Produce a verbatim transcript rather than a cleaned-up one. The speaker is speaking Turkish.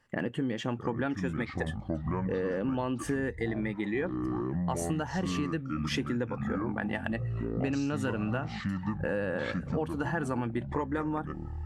Yani tüm yaşam problem çözmektir. E, mantığı elime geliyor. Aslında her şeye de bu şekilde bakıyorum ben yani. Benim nazarımda e, ortada her zaman bir problem var.